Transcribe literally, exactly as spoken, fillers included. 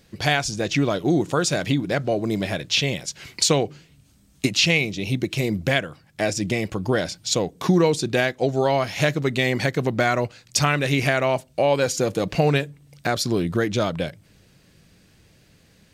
passes that you're like, ooh, first half, he that ball wouldn't even had a chance. So it changed, and he became better as the game progressed. So kudos to Dak. Overall, heck of a game, heck of a battle. Time that he had off, all that stuff. The opponent, absolutely. Great job, Dak.